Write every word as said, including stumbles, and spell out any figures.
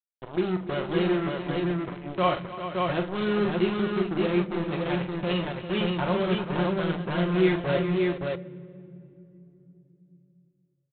But later, later, start, start. That's one of those different situations that kind of came. I think I don't want to, I don't want to sound here, but here, but.